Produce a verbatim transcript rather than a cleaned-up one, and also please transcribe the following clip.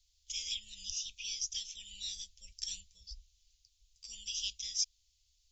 El norte del municipio está formada por campos, con vegetación